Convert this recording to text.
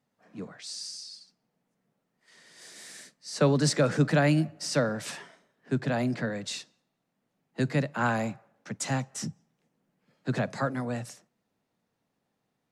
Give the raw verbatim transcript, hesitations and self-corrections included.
yours. So we'll just go, who could I serve? Who could I encourage? Who could I protect? Who could I partner with?